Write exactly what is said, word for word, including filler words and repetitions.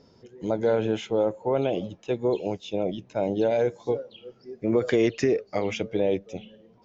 Amagaju yashobora kubona igitego umukino ugitangira ariko Yumba Kaite ahusha penaliti.